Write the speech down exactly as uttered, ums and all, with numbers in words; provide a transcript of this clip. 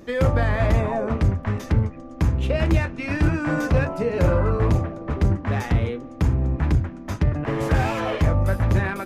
Feel bad. Can you do the two, babe? Every time I